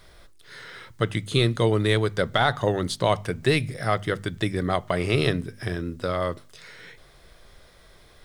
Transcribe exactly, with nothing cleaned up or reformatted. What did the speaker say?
But you can't go in there with the backhoe and start to dig out. You have to dig them out by hand. And uh,